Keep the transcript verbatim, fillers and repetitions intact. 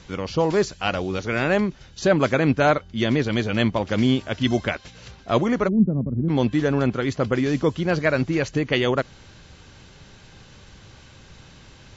Pedro Solbes, ara ho desgranarem, sembla que anem tard i a més a més anem pel camí equivocat. Avui li pregunten al president Montilla en una entrevista al periòdico quines garanties té que hi haurà